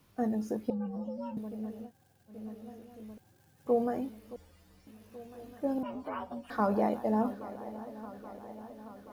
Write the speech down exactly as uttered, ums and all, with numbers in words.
อ่านหนังสือพิมพ์รู้ไหมเรื่องนั้นข่าวใหญ่ไปแล้ว